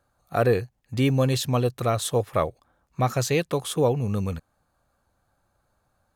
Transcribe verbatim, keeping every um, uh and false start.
आरो दि मनीष मल्हत्रा श'फ्राव माखासे टक श'आव नुनो मोनो।